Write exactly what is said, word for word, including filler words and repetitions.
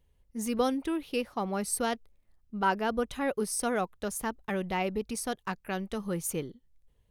জীৱনটোৰ শেষ সময়ছোৱাত বাগাবথাৰ উচ্চ ৰক্তচাপ আৰু ডায়েবেটিছত আক্ৰান্ত হৈছিল।